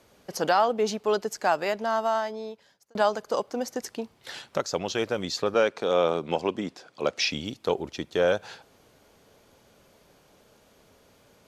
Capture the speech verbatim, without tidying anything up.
Co dál? Běží politická vyjednávání? Jste dál takto optimistický? Tak samozřejmě ten výsledek eh, mohl být lepší, to určitě.